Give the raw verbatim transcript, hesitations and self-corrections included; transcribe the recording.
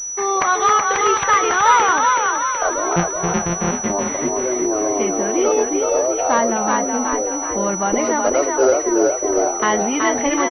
چطوری؟ سلام قربانه شما عزیزم خیلی